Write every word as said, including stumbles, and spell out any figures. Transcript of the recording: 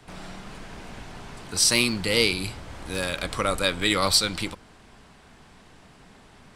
the same day that I put out that video, all of a sudden people